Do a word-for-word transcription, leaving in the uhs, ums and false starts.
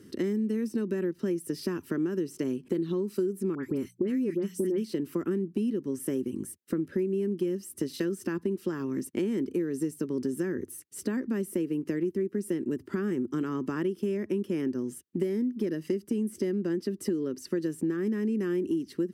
And there's no better place to shop for Mother's Day than Whole Foods Market. They're your destination for unbeatable savings. From premium gifts to show-stopping flowers and irresistible desserts. Start by saving thirty-three percent with Prime on all body care and candles. Then get a fifteen-stem bunch of tulips for just nine ninety-nine each with